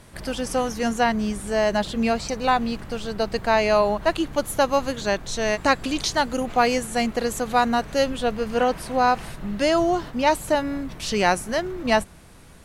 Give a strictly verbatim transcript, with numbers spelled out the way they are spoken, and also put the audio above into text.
którzy są związani z naszymi osiedlami, którzy dotykają takich podstawowych rzeczy. Tak liczna grupa jest zainteresowana tym, żeby Wrocław był miastem przyjaznym, miastem